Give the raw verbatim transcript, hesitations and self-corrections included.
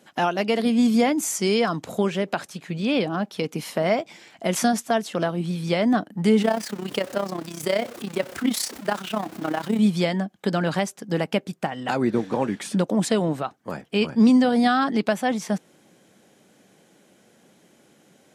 Alors, la Galerie Vivienne, c'est un projet particulier hein, qui a été fait. Elle s'installe sur la rue Vivienne. Déjà, sous Louis quatorze, on disait il y a plus d'argent dans la rue Vivienne que dans le reste de la capitale. Ah oui, donc grand luxe. Donc, on sait où on va. Ouais, Et ouais. mine de rien, les passages, ils s'installent